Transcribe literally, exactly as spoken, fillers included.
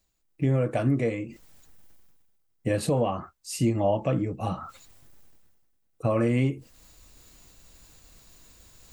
叫我哋謹記。耶穌話：是我，不要怕。求你